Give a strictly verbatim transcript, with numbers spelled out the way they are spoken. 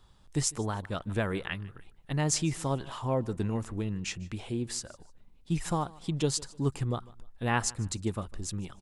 This the lad got very angry, and as he thought it hard that the North Wind should behave so, he thought he'd just look him up and ask him to give up his meal.